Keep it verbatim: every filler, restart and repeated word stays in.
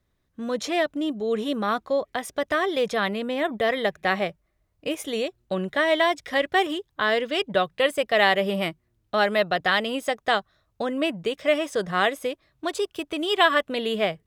मुझे अपनी बूढ़ी माँ को अस्पताल ले जाने में अब डर लगता है, इसलिए उनका इलाज घर पर ही आयुर्वेद डॉक्टर से करा रहे हैं और मैं बता नहीं सकता, उनमें दिख रहे सुधार से मुझे कितनी राहत मिली है।